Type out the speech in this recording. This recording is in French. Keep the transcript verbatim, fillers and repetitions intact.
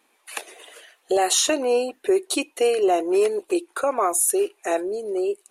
La chenille peut quitter la mine et commencer à miner